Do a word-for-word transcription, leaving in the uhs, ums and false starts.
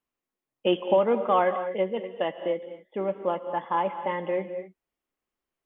A quarter guard is expected to reflect the high standards